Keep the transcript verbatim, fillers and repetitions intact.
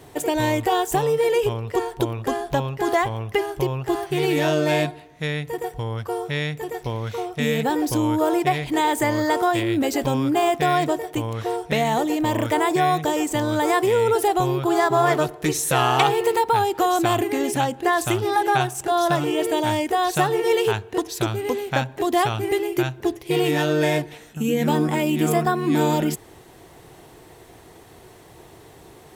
Tästä laitaa saliveli hikka, tukku, tappu, täppy, tipput hiljalleen. Hei poi, hei poi, Ievan suu oli vehnäisellä, koimme se tonne toivotti. Pää oli märkänä jokaisella ja viulu se vonkuja voivotti. Ei tätä poikoo märkyys haittaa, sillä kalaskoo lajiasta laitaa saliveli hipput, tupput, tappu, täppy, tipput hiljalleen. Ievan äiti se kammaarista.